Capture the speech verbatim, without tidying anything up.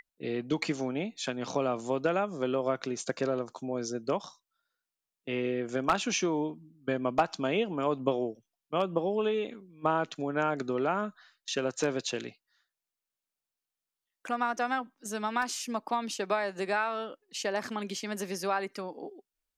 דו-כיווני, שאני יכול לעבוד עליו, ולא רק להסתכל עליו כמו איזה דוח, ומשהו שהוא במבט מהיר מאוד ברור. מאוד ברור לי מה התמונה הגדולה של הצוות שלי. כלומר, אתה אומר, זה ממש מקום שבו האתגר של איך מנגישים את זה ויזואלית, הוא,